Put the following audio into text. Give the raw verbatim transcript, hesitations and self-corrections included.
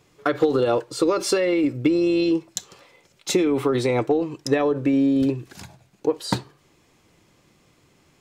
I pulled it out. So let's say B two, for example, that would be, whoops,